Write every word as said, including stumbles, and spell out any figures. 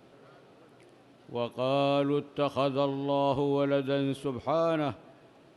وقالوا اتخذ الله ولدا سبحانه